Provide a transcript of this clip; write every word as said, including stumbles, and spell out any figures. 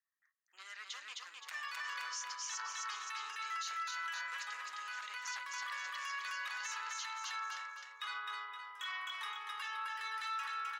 Nelle regioni californiche molte conifere sono state